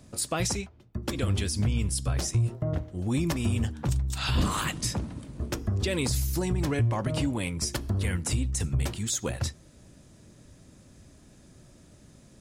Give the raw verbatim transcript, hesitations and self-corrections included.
Spicy? We don't just mean spicy. We mean hot. Jenny's Flaming Red Barbecue Wings, guaranteed to make you sweat.